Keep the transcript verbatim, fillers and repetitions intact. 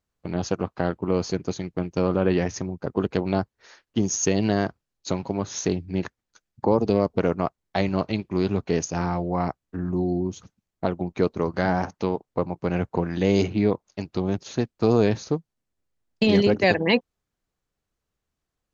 poner a hacer los cálculos, doscientos cincuenta dólares, ya hicimos un cálculo que una quincena son como seis mil Córdoba, pero no, ahí no incluir lo que es agua, luz, algún que otro gasto, podemos poner colegio, entonces todo eso, Y y el el resto, internet.